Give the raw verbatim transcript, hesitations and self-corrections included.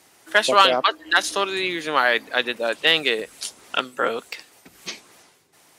Press wrong button. That's totally the reason why I, I did that. Dang it. I'm broke.